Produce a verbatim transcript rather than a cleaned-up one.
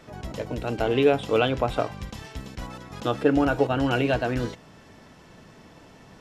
ya con tantas ligas, o el año pasado. No, es que el Mónaco ganó una liga también última.